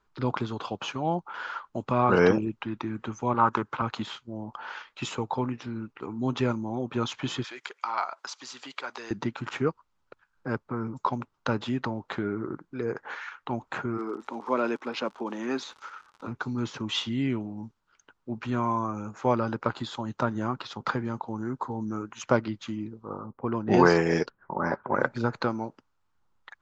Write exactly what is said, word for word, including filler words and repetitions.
Donc, les autres options, on parle Ouais. de, de, de, de, voilà, des plats qui sont, qui sont connus du- de- mondialement ou bien spécifiques à, spécifiques à des, des cultures. Un peu comme tu as dit, donc, euh, les- donc, euh, donc voilà les plats japonaises, euh, comme le sushi, ou, ou bien euh, voilà les plats qui sont italiens, qui sont très bien connus, comme euh, du spaghetti euh, polonaise. Ouais, ouais, ouais. Exactement.